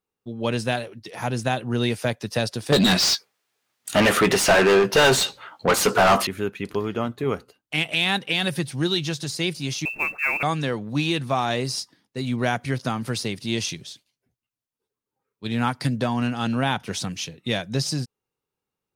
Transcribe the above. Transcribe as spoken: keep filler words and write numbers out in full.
what is that? How does that really affect the test of fitness? fitness? And if we decide that it does, what's the penalty for the people who don't do it? And and, and if it's really just a safety issue on there, we advise that you wrap your thumb for safety issues. We do not condone an unwrapped or some shit. Yeah, this is